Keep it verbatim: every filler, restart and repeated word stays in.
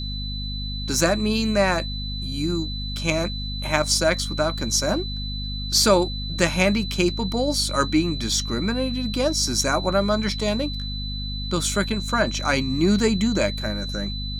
Does that mean that you can't have sex without consent? So the handicapables are being discriminated against? Is that what I'm understanding? Those frickin' French. I knew they do that kind of thing.